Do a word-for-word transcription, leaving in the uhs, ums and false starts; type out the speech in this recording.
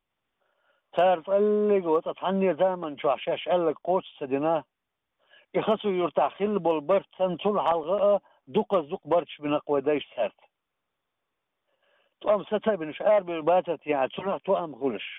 تعرف اللي قوت أتحني زمن شو عشاش قالك قوش سدنا يخصو يرتاحيل بالبرد سنتول حلقة دوق زوق برش من قواديش سارت توام ستة بنش أربع باتت يعني تروح توام خلش